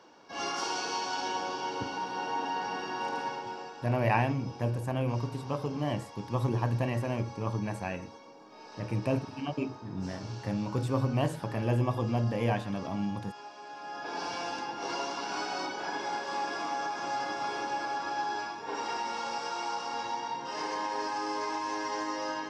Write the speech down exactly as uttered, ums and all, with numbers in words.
ثانوي عام تالتة ثانوي ما كنتش باخد ناس، كنت باخد لحد تانية ثانوي كنت باخد ناس عادي. لكن تالتة ثانوي كان كان ما كنتش باخد ماس، فكان لازم اخد مادة ايه عشان ابقى متس...